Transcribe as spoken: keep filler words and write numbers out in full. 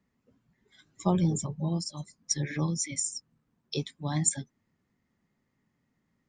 Following the Wars of the Roses, it once again